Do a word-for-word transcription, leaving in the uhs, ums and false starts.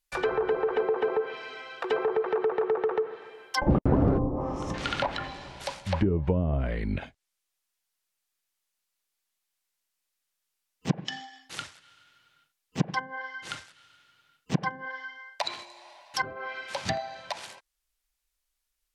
Divine.